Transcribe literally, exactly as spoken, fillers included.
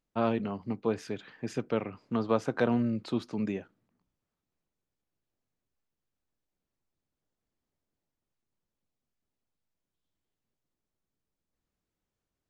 Ay, no, no puede ser. Ese perro nos va a sacar un susto un día.